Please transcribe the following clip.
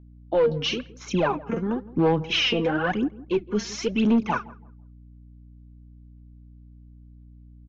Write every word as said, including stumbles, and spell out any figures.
Oggi si aprono nuovi scenari e possibilità.